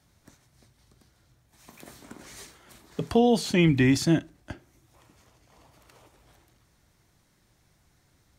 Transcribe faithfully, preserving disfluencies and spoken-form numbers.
The pulls seem decent.